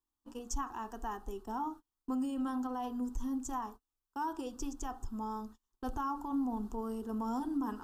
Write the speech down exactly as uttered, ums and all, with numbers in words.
cái chạc à cái ta tì có mà người mang cái lại nụ than chạy có cái chi chập thầm mong là tao con mồn bồi là mớn màn